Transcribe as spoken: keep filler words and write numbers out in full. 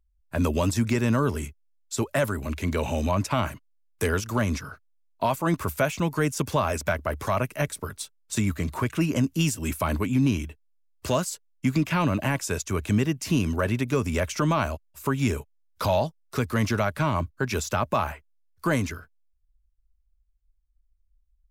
and the ones who get in early so everyone can go home on time. There's Grainger, offering professional-grade supplies backed by product experts so you can quickly and easily find what you need. Plus, you can count on access to a committed team ready to go the extra mile for you. Call, click Grainger dot com, or just stop by. Grainger,